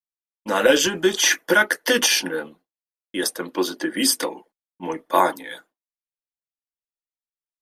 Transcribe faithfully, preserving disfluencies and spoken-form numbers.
Należy być praktycznym. Jestem pozytywistą, mój panie.